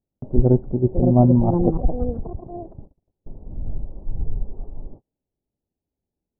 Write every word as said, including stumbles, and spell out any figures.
Garis within one market.